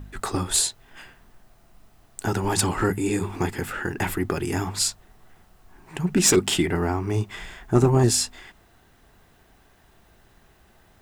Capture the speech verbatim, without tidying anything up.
You're close. Otherwise I'll hurt you like I've hurt everybody else. Don't be so cute around me, otherwise...